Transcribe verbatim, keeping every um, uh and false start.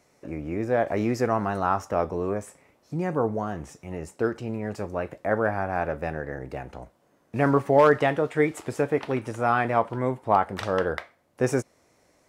You use it. I use it on my last dog, Lewis. He never once in his thirteen years of life ever had had a veterinary dental. Number four, dental treats specifically designed to help remove plaque and tartar. This is